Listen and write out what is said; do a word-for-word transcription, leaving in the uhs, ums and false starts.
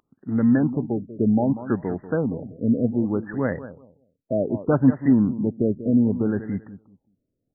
lamentable, demonstrable failure in every which way. Uh, it doesn't seem that there's any ability to,